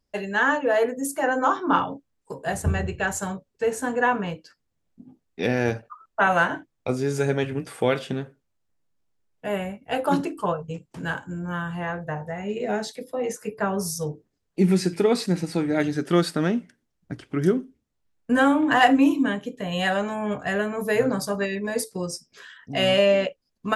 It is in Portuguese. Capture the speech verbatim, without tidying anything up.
veterinário, aí ele disse que era normal essa medicação ter sangramento. É, Falar? às vezes é remédio muito forte, né? É, é E, corticoide, na, na realidade. Aí eu acho que foi isso que causou. e você trouxe nessa sua viagem, você trouxe também? Aqui pro Rio? Não, é minha irmã que tem. Ela não, ela não veio, não, só veio meu esposo. Hum. É,